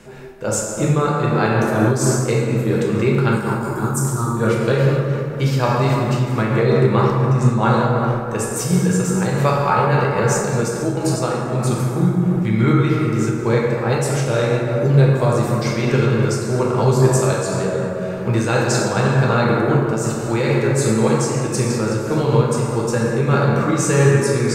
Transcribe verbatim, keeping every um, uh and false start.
das immer in einem Verlust enden wird. Und dem kann ich auch ganz klar widersprechen. Ich habe definitiv mein Geld gemacht mit diesem Miner. Das Ziel ist es einfach, einer der ersten Investoren zu sein und so früh wie möglich in diese Projekte einzusteigen, um dann quasi von späteren Investoren ausgezahlt zu werden. Und ihr seid es auf meinem Kanal gewohnt, dass ich Projekte zu neunzig bzw. fünfundneunzig Prozent immer im Presale bzw.